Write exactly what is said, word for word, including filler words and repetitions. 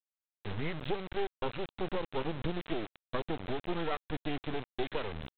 হৃদযন্ত্রের অসুস্থতার পদধ্বনিকে হয়তো গোপনে রাখতে চেয়েছিলেন এই কারণে।